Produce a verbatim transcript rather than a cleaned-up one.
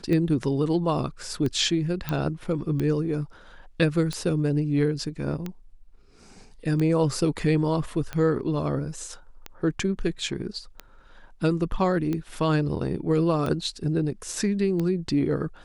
into the little box which she had had from Amelia ever so many years ago. Emmy also came off with her Laris, her two pictures, and the party, finally, were lodged in an exceedingly dear